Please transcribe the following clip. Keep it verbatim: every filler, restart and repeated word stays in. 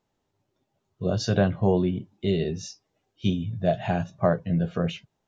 Blessed and holy is he that hath part in the first rain.